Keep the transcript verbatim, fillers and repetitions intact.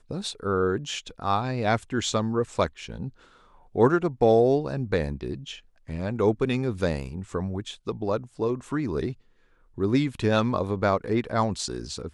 Thus urged, I, after some reflection, ordered a bowl and bandage, and opening a vein from which the blood flowed freely, relieved him of about eight ounces of